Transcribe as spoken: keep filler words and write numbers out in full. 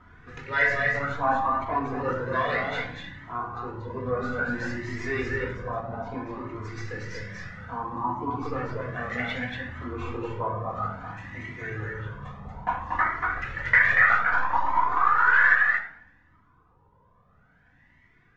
License from the knowledge to reverse disease about human existence. I think it's that's what I mentioned from the show about that. Thank you very much.